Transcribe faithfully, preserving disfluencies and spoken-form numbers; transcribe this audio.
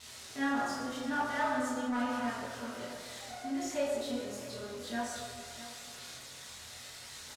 Balance, because if you're not balanced, then you might have to flip it. In this case, the chicken scissors just